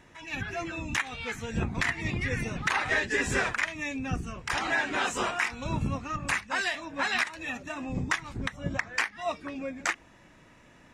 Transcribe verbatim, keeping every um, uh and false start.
نهتم وقص الحوم الجسر حق الجسر من النصر من النصر الله فخر الدكتوبة نهتم وقص الحوم